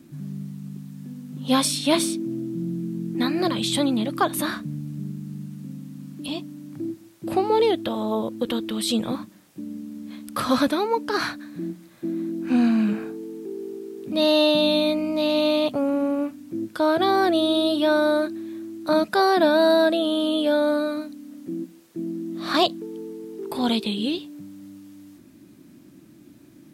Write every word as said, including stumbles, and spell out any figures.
よしよし。なんなら一緒に寝るからさ。え？子守歌歌ってほしいの？子供か。うん。ねんねん、ころりよ、おころりよ。はい、これでいい？